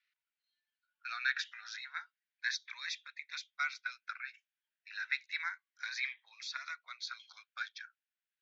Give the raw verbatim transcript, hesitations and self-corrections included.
L'ona explosiva destrueix petites parts del terreny i la víctima és impulsada quan se'l colpeja.